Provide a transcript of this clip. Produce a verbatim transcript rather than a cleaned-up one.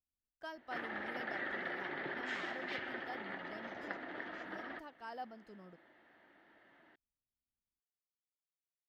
ಮುಕ್ಕಾಲ್ಪಾಲು ಮೇಲೆ ಡಾಕ್ಟರ್‌ಗೆಲ್ಲ ನಮ್ಮ ಆರೋಗ್ಯಕ್ಕಿಂತ ದುಡ್ಡೇ ಮುಖ್ಯ. ಎಂಥ ಕಾಲ ಬಂತು ನೋಡು.